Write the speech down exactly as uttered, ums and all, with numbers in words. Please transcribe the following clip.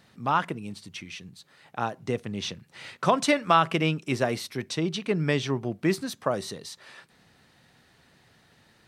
Marketing Institution's uh, definition. Content marketing is a strategic and measurable business process